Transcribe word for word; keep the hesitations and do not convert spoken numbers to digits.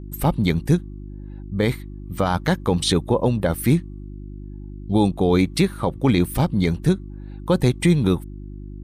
Pháp nhận thức, Beck và các cộng sự của ông đã viết, nguồn cội triết học của liệu pháp nhận thức có thể truy ngược